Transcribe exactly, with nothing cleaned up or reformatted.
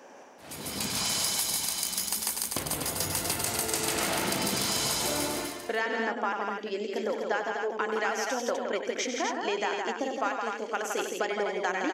రానున్న పార్లమెంటు ఎన్నికల్లో దాదాపు అన్ని రాష్ట్రాల్లో ప్రత్యక్షంగా లేదా ఇతర పార్టీలతో కలిసి బరిలో ఉండాలని